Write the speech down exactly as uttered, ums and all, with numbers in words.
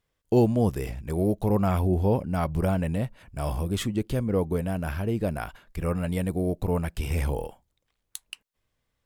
Ũmũthĩ nĩ gũgũkorwo na huho na mbura nene, na oho gĩcunjĩ kĩa mĩrongo ĩnana harĩ igana kĩronania nĩ gũgũkorwo na kĩheho.